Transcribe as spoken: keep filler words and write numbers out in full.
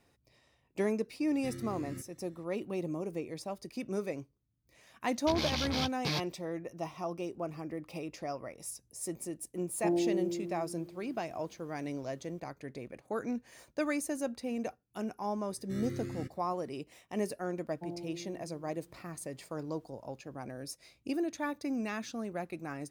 During the puniest moments, it's a great way to motivate yourself to keep moving. I told everyone I entered the Hellgate one hundred K trail race. Since its inception in two thousand three by ultra-running legend Doctor David Horton, the race has obtained an almost mythical quality and has earned a reputation as a rite of passage for local ultra-runners, even attracting nationally recognized